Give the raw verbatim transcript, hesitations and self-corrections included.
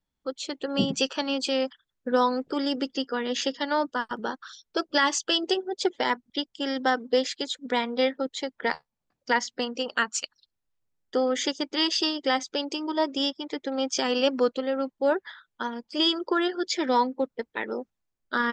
হচ্ছে তুমি যেখানে যে রং তুলি বিক্রি করে সেখানেও পাবা। তো গ্লাস পেইন্টিং হচ্ছে ফ্যাব্রিকিল বা বেশ কিছু ব্র্যান্ডের হচ্ছে গ্লাস পেইন্টিং আছে। তো সেক্ষেত্রে সেই গ্লাস পেইন্টিং গুলা দিয়ে কিন্তু তুমি চাইলে বোতলের উপর ক্লিন করে হচ্ছে রং করতে পারো।